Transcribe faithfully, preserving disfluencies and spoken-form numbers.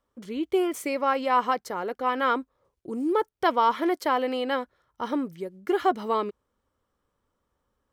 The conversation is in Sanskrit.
रीटेल्-सेवायाः चालकानाम् उन्मत्तवाहनचालनेन अहं व्यग्रः भवामि।